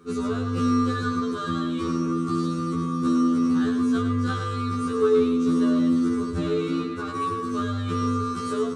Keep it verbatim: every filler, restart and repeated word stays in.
Walking down the lines, and sometimes the wages that were paid by